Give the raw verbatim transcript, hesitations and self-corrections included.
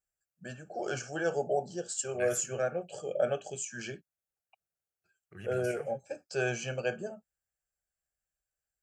Mais du coup, je voulais rebondir sur, heu, Vas-y. sur un autre un autre sujet. Oui, bien Heu, sûr. En fait, heu, j'aimerais bien